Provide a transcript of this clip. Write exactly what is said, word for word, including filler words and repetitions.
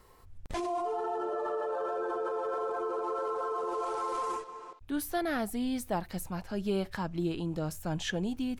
دوستان عزیز، در قسمت‌های قبلی این داستان شنیدید